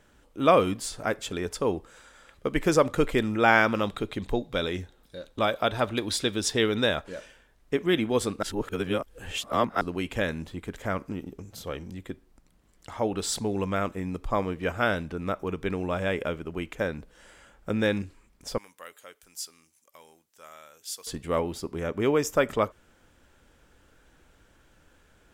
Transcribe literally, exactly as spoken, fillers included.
Loads, actually, at all. But because I'm cooking lamb and I'm cooking pork belly, yeah. like I'd have little slivers here and there. Yeah. It really wasn't that sort of um, at the weekend. You could count, sorry, you could hold a small amount in the palm of your hand, and that would have been all I ate over the weekend. And then someone broke open some old uh, sausage rolls that we had. We always take like